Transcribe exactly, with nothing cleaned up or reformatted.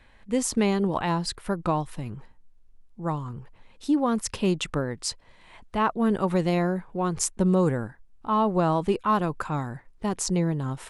This man will ask for golfing. Wrong. He wants cage birds. That one over there wants the motor. Ah, well, the auto car. That's near enough.